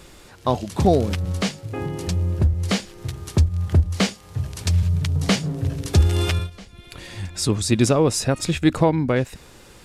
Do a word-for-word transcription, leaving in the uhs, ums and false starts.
Uncle Corn. So sieht es aus. Herzlich willkommen bei